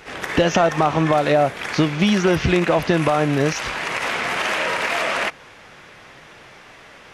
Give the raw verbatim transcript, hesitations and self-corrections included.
deshalb machen, weil er so wieselflink auf den Beinen ist.